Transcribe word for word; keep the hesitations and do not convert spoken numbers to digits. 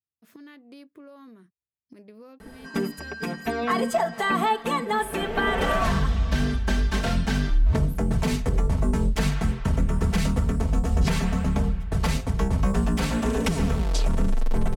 Funa diploma में development अरे चलता है क्या से पारा